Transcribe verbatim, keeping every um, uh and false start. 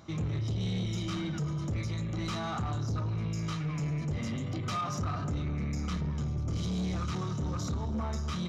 khi khen tia sông để đi qua xa tình đi buồn của số mai khi